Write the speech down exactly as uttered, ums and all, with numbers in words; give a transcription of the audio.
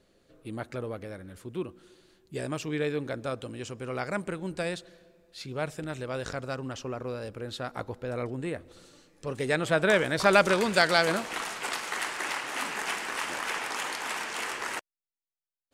Y más claro va a quedar en el futuro. Y además hubiera ido encantado Tomelloso. Pero la gran pregunta es si Bárcenas le va a dejar dar una sola rueda de prensa a Cospedal algún día. Porque ya no se atreven. Esa es la pregunta clave, ¿no?